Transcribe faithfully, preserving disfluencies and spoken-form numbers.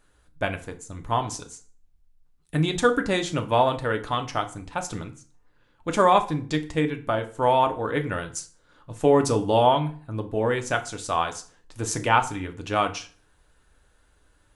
benefits and promises. And the interpretation of voluntary contracts and testaments, which are often dictated by fraud or ignorance, affords a long and laborious exercise to the sagacity of the judge.